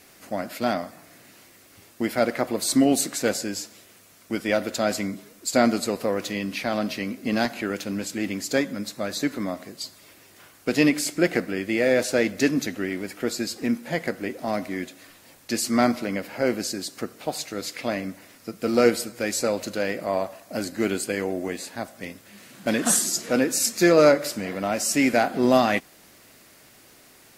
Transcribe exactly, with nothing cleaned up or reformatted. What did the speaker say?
white flour. We've had a couple of small successes with the Advertising Standards Authority in challenging inaccurate and misleading statements by supermarkets. But inexplicably, the A S A didn't agree with Chris's impeccably argued dismantling of Hovis's preposterous claim that the loaves that they sell today are as good as they always have been. And, it's, and it still irks me when I see that lie.